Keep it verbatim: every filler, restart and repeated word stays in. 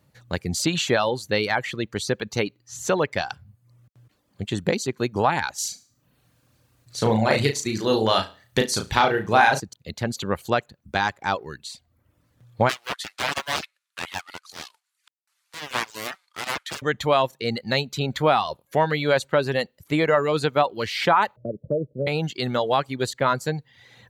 Like in seashells, they actually precipitate silica, which is basically glass. So when light hits these little uh, bits of powdered glass, it, it tends to reflect back outwards. When it works in dynamite, they have a glow. On October twelfth in nineteen twelve, former U S President Theodore Roosevelt was shot at close range in Milwaukee, Wisconsin